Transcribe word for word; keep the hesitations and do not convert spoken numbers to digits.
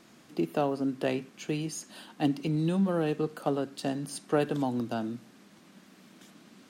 fifty thousand date trees and innumerable colored tents spread among them.